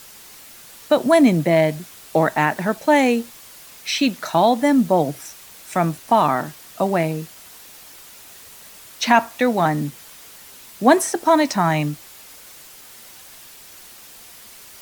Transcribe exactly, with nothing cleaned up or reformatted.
But when in bed or at her play, she'd call them both from far away. Chapter one. Once upon a time,